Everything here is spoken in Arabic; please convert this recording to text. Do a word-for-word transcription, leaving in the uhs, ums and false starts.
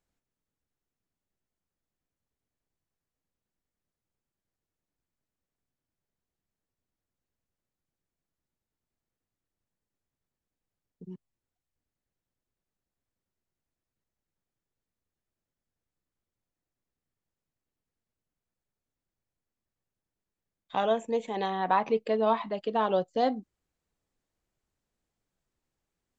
خلاص ماشي، انا هبعتلك كذا واحدة كده على الواتساب.